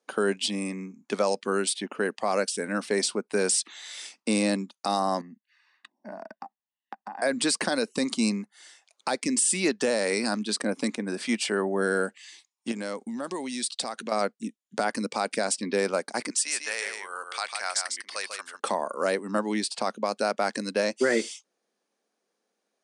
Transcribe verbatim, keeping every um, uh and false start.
encouraging developers to create products that interface with this. And um, uh, I'm just kind of thinking, I can see a day, I'm just going to think into the future where, you know, remember we used to talk about back in the podcasting day, like I can see a day where a podcast can be played from your car, right? Remember we used to talk about that back in the day? Right.